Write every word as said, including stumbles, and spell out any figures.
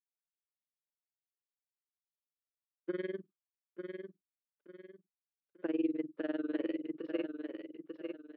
إمم، إمم، إمم. طيب أنت أنت شايف أنت شايف